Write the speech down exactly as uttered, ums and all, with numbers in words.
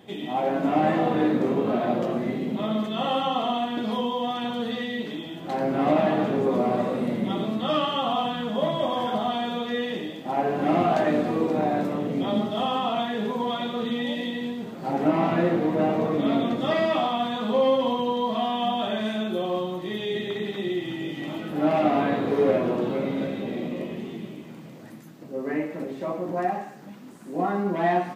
One last